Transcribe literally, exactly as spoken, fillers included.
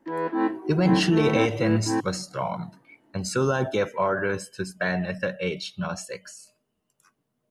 Eventually Athens was stormed, and Sulla gave orders to spare neither eight nor six.